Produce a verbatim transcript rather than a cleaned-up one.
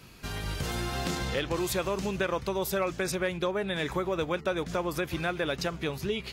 El Borussia Dortmund derrotó dos cero al P S V Eindhoven en el juego de vuelta de octavos de final de la Champions League.